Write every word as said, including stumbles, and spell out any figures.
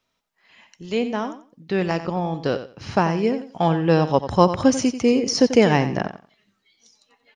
Les nains de la Grande Faille ont leur propre cité souterraine.